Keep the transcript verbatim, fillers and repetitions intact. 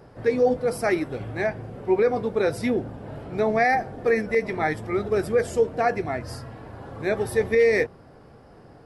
Tem outra saída, né? O problema do Brasil não é prender demais, o problema do Brasil é soltar demais, né? Você vê